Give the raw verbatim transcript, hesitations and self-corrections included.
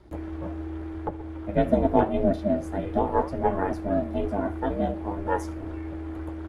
The good thing about English is that you don't have to memorize whether things are feminine or masculine.